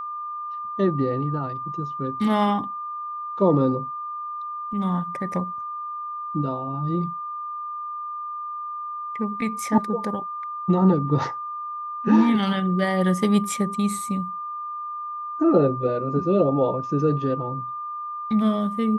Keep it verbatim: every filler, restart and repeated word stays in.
E vieni, dai, ti aspetto. No, Come no? no, che tocca. Dai. Ti ho viziato troppo. Non è vero. Mm, Non è vero, sei viziatissimo. Non è vero, sei solo amore, stai esagerando. No, sei